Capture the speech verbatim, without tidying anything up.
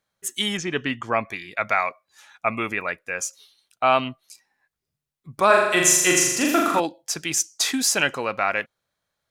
it's easy to be grumpy about a movie like this. Um, but it's it's difficult to be too cynical about it.